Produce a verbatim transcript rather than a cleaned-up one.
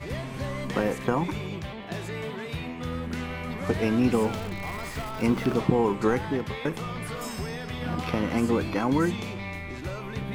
let it fill. Put a needle into the hole directly above it and kind of angle it downward.